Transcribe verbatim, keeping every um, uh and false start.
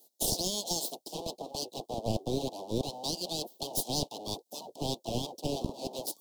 C is the chemical makeup of our blood, and we have negative things happen that then break down to